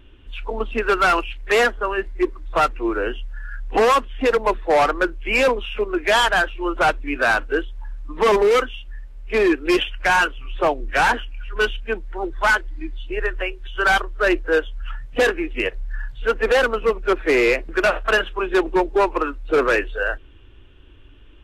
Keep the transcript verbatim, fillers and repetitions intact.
como cidadãos pensam esse tipo de faturas, pode ser uma forma de eles sonegar às suas atividades valores que, neste caso, são gastos, mas que, pelo facto de existirem, têm que gerar receitas. Quer dizer, se tivermos um café, que não aparece, por exemplo, com compra de cerveja,